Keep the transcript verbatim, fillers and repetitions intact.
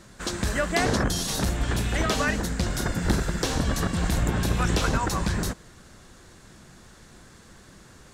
You okay? Hang on, buddy. Bust my elbow.